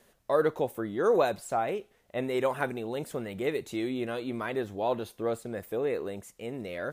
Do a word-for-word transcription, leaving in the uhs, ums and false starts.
article for your website and they don't have any links when they give it to you, you know, you might as well just throw some affiliate links in there